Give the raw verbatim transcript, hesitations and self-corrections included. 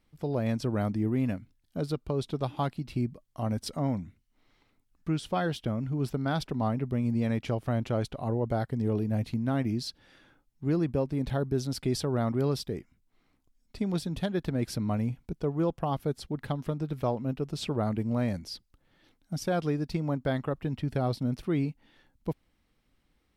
the lands around the arena, as opposed to the hockey team on its own. Bruce Firestone, who was the mastermind of bringing the N H L franchise to Ottawa back in the early nineteen nineties, really built the entire business case around real estate. The team was intended to make some money, but the real profits would come from the development of the surrounding lands. Now, sadly, the team went bankrupt in two thousand three